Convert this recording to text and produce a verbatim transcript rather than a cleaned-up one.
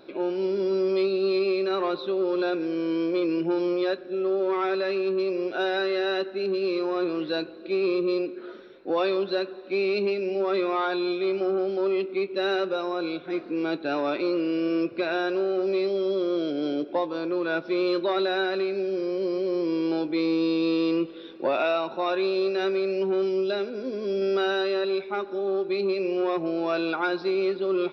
أميين رسولا منهم يتلو عليهم آياته ويزكيهم ويزكيهم ويعلمهم الكتاب والحكمة وإن كانوا من قبل لفي ضلال مبين وآخرين منهم لما يلحقوا بهم وهو العزيز الحكيم.